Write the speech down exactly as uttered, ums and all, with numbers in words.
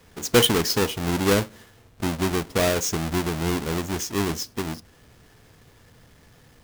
especially like social media, through Google Plus and Google Meet. Like, it's just, it was, it was,